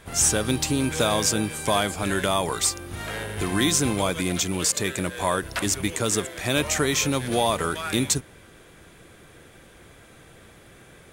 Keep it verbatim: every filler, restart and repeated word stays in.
seventeen thousand five hundred hours. The reason why the engine was taken apart is because of penetration of water into